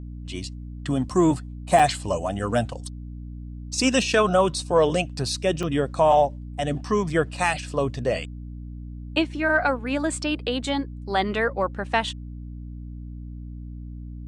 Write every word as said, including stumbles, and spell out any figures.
to improve cash flow on your rentals. See the show notes for a link to schedule your call and improve your cash flow today. If you're a real estate agent, lender, or professional,